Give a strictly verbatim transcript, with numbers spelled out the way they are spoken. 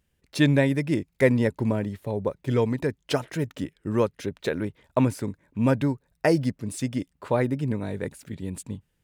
ꯆꯦꯟꯅꯥꯏꯗꯒꯤ ꯀꯟꯌꯥꯀꯨꯃꯥꯔꯤ ꯐꯥꯎꯕ kilometre ꯆꯥꯇ꯭ꯔꯦꯠꯀꯤ road trip ꯆꯠꯂꯨꯏ ꯑꯃꯁꯨꯡ ꯃꯗꯨ ꯑꯩꯒꯤ ꯄꯨꯟꯁꯤꯒꯤ ꯈ꯭ꯋꯥꯏꯗꯒꯤ ꯅꯨꯡꯉꯥꯏꯕ ꯑꯦꯛꯁꯄꯤꯔꯤꯑꯦꯟꯁꯅꯤ꯫